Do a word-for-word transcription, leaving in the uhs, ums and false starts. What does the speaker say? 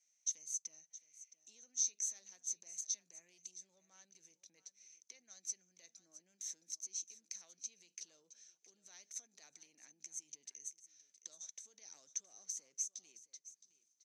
Schwester. Ihrem Schicksal hat Sebastian Barry diesen Roman gewidmet, der neunzehnhundertneunundfünfzig im County Wicklow, unweit von Dublin, angesiedelt ist. Dort, wo der Autor auch selbst lebt.